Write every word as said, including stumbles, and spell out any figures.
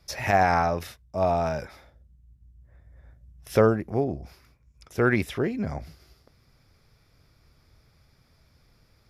to have uh, thirty, ooh, thirty-three? No.